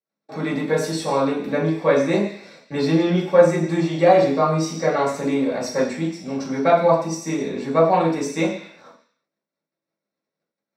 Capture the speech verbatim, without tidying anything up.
On peut les déplacer sur la, la micro S D, mais j'ai mis une micro S D de deux giga et j'ai pas réussi quand même à installer Asphalt huit, donc je vais pas pouvoir tester, je vais pas pouvoir le tester.